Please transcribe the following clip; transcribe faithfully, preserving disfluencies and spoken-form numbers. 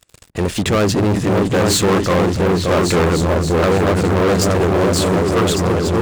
And if he tries anything of that sort on those who are I will have him arrested and once from the first place.